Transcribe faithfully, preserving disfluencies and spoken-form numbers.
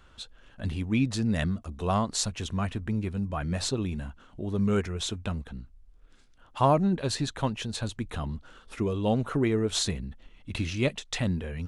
and he reads in them a glance such as might have been given by Messalina or the murderess of Duncan. Hardened as his conscience has become through a long career of sin, it is yet tender in